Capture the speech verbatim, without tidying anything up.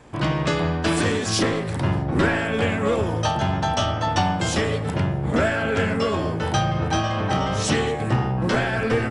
Shake, rattle and roll. Shake, rattle and roll. Shake, rattle and roll.